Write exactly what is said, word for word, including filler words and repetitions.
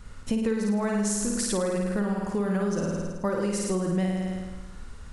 Think there's more in this spook story than Colonel McClure knows of, or at least will admit.